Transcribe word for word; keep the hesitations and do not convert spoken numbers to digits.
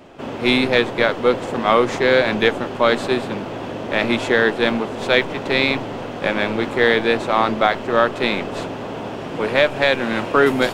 He has got books from OSHA and different places, and, and he shares them with the safety team, and then we carry this on back to our teams. We have had an improvement